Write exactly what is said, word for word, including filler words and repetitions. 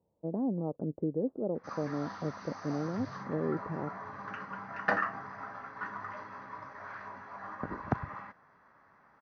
And welcome to this little corner of the internet where we talk